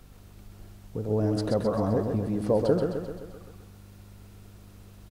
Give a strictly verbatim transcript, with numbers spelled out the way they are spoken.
with a lens cover on it, U V filter.